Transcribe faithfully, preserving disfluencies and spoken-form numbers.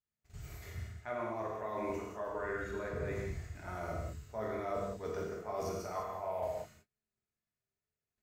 Having a lot of problems with carburetors lately, uh, plugging up with the deposits alcohol.